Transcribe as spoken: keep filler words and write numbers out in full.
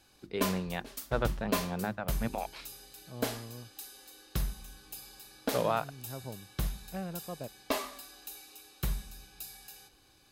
เองอะไรเงี้ยถ้าแบบแต่งอย่างนั้นน่าจะแบบไม่เหมาะอ๋อเพราะว่าครับผมเออแล้วก็แบบ